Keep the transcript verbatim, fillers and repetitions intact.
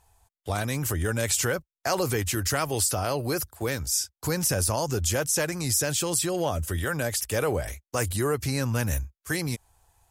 Planning for your next trip? Elevate your travel style with Quince. Quince has all the jet-setting essentials you'll want for your next getaway, like European linen, premium...